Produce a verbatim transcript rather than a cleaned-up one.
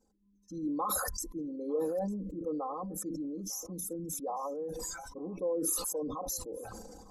Die Macht in Mähren übernahm für die nächsten fünf Jahre Rudolf von Habsburg.